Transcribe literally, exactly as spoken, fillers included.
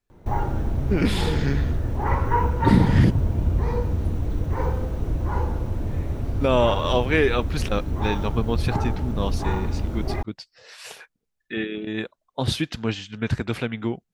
Non, en vrai, en plus, là, là, leur moment de fierté et tout, non, c'est c'est le GOAT, c'est le GOAT. Et ensuite, moi, je le mettrais Doflamingo.